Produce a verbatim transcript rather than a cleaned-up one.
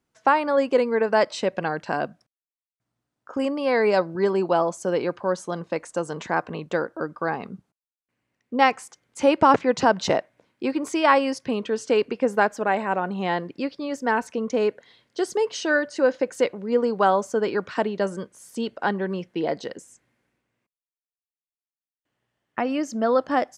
Finally getting rid of that chip in our tub. Clean the area really well so that your porcelain fix doesn't trap any dirt or grime. Next, tape off your tub chip. You can see I used painter's tape because that's what I had on hand. You can use masking tape. Just make sure to affix it really well so that your putty doesn't seep underneath the edges. I use Milliput